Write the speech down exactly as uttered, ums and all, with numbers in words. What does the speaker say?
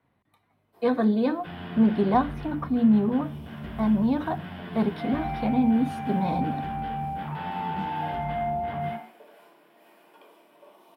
iḍelli megleɣ tineqlin-iw rniɣ rekleɣ kra n yisegman.